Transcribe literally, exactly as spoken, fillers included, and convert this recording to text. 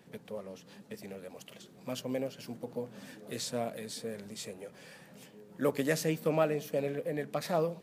respecto a los vecinos de Móstoles. Más o menos es un poco ese es el diseño. Lo que ya se hizo mal en, su, en, el, en el pasado